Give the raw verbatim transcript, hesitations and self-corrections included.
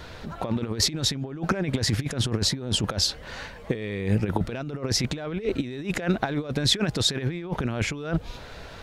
Cuando los vecinos se involucran y clasifican sus residuos en su casa, eh, recuperando lo reciclable y dedican algo de atención a estos seres vivos que nos ayudan